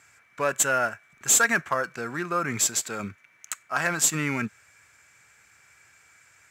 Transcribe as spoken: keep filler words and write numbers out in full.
But uh, the second part, the reloading system, I haven't seen anyone